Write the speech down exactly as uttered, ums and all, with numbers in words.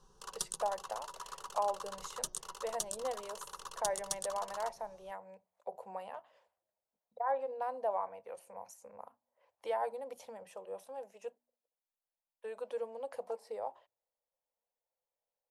ışıklardan aldığım ışın ve hani yine Reels kaydırmaya devam edersen D M okumaya diğer günden devam ediyorsun aslında. Diğer günü bitirmemiş oluyorsun ve vücut duygu durumunu kapatıyor.